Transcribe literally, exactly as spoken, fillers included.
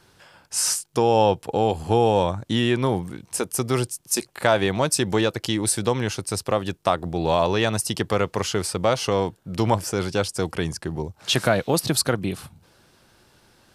Стоп, ого. І, ну, це, це дуже цікаві емоції, бо я такий усвідомлюю, що це справді так було. Але я настільки перепрошив себе, що думав все життя, що це українською було. Чекай, «Острів скарбів».